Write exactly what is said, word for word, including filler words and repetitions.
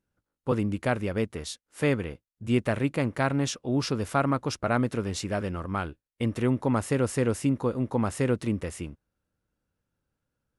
Pode indicar diabetes, febre, dieta rica en carnes ou uso de fármacos parámetro densidade normal, entre un coma cero cero cinco e un coma cero trinta e cinco.